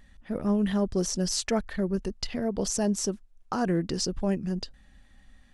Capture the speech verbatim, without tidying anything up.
Her own helplessness struck her with a terrible sense of utter disappointment.